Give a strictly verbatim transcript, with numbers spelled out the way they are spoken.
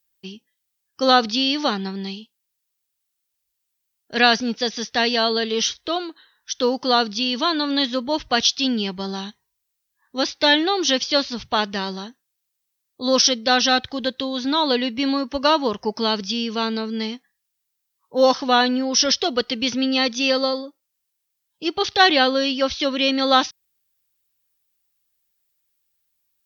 Клавдией Ивановной. Разница состояла лишь в том, что у Клавдии Ивановны зубов почти не было. В остальном же все совпадало. Лошадь даже откуда-то узнала любимую поговорку Клавдии Ивановны: «Ох, Ванюша, что бы ты без меня делал?» и повторяла ее все время ласково.